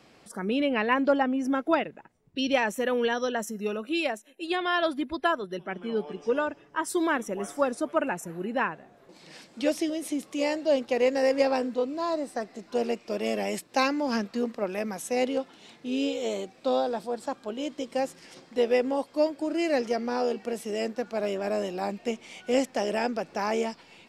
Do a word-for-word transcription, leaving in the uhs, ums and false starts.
caminen alando la misma cuerda. Pide hacer a un lado las ideologías y llama a los diputados del Partido Tricolor a sumarse al esfuerzo por la seguridad. Yo sigo insistiendo en que Arena debe abandonar esa actitud electorera. Estamos ante un problema serio y eh, todas las fuerzas políticas debemos concurrir al llamado del presidente para llevar adelante esta gran batalla